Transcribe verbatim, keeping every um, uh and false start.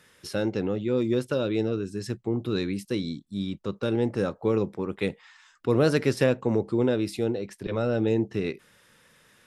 Interesante, ¿no? Yo, yo estaba viendo desde ese punto de vista y, y totalmente de acuerdo, porque por más de que sea como que una visión extremadamente